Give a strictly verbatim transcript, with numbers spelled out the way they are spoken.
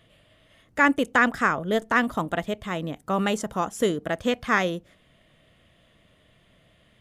การติดตามข่าวเลือกตั้งของประเทศไทยเนี่ยก็ไม่เฉพาะสื่อประเทศไทย